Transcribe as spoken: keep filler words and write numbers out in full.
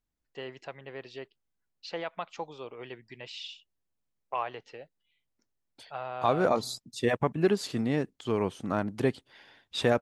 D vitamini verecek şey yapmak çok zor. Öyle bir güneş aleti. Abi Eee, as şey yapabiliriz ki niye zor olsun? Yani direkt şey